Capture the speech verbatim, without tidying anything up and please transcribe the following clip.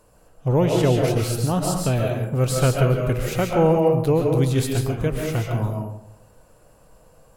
Rozdział szesnasty, wersety od pierwszego do dwudziestego pierwszego.